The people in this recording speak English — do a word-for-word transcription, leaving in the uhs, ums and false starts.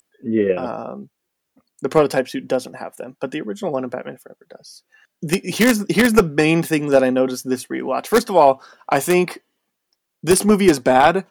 Yeah. Um, the prototype suit doesn't have them, but the original one in Batman Forever does. The, here's here's the main thing that I noticed this rewatch. First of all, I think this movie is bad